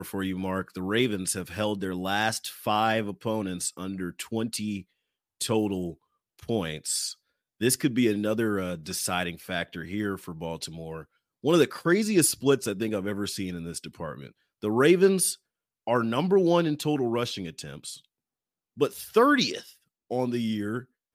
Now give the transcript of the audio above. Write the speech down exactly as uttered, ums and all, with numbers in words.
for you, Mark. The Ravens have held their last five opponents under twenty total points. This could be another uh, deciding factor here for Baltimore. One of the craziest splits I think I've ever seen in this department. The Ravens are number one in total rushing attempts, but thirtieth on the year